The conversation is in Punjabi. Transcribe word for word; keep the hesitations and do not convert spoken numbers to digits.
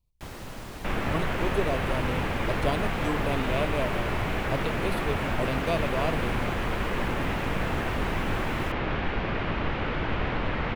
ਹੁਣ ਕੁਝ ਰਾਜਾਂ ਨੇ ਅਚਾਨਕ ਯੂ-ਟਰਨ ਲੈ ਲਿਆ ਹੈ ਅਤੇ ਇਸ ਵਿੱਚ ਅੜਿੰਗਾ ਲਗਾ ਰਹੇ ਹਨ।